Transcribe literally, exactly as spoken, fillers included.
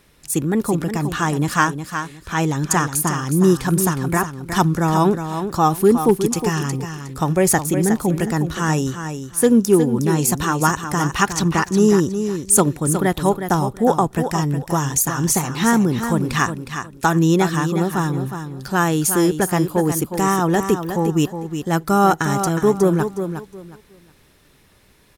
สินมั่นคงประกันภัยนะคะภายหลังจากศาลมีคำสั่งรับคำร้องขอฟื้นฟูกิจการของบริษัทสินมั่นคงประกันภัยซึ่งอยู่ในสภาวะการพักชำระหนี้ส่งผลกระทบต่อผู้เอาประกันกว่า สามแสนห้าหมื่น คนค่ะตอนนี้นะคะคุณผู้ฟังใครซื้อประกันโควิด สิบเก้า แล้วติดโควิดแล้วก็อาจจะรวบรวมหลัก